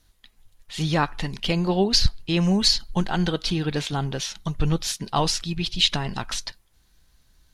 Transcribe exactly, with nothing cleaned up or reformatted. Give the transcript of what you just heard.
Sie jagten Kängurus, Emus und andere Tiere des Landes und benutzten ausgiebig die Steinaxt.